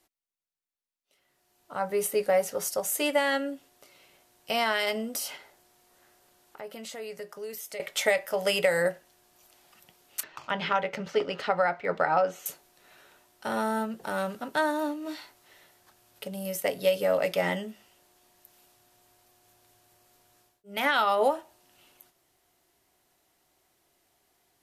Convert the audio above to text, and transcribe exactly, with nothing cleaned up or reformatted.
Obviously you guys will still see them. And I can show you the glue stick trick later on how to completely cover up your brows. Um, um, um, um. Gonna use that Yayo again. Now,